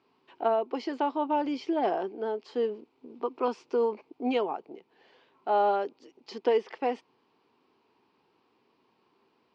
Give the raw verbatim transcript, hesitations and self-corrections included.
e, bo się zachowali źle, znaczy po prostu nieładnie. E, czy to jest kwestia